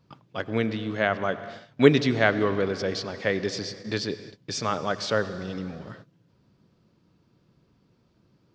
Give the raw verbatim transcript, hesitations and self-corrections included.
Like, when do you have, like, when did you have your realization, like, hey, this is, this is, it's not, like, serving me anymore?